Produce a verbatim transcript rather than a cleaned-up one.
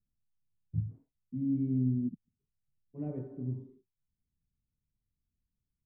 Y un avestruz.